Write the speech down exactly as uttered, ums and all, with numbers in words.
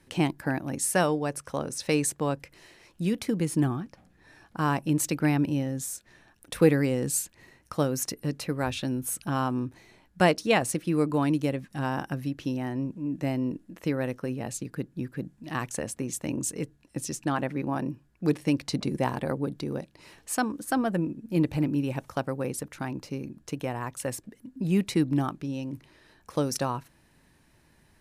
can't currently. So what's closed? Facebook. YouTube is not. Uh, Instagram is. Twitter is closed uh, to Russians. Um, but yes, if you were going to get a, uh, a V P N, then theoretically, yes, you could you could access these things. It, it's just not everyone would think to do that or would do it. Some some of the independent media have clever ways of trying to to get access. YouTube not being closed off.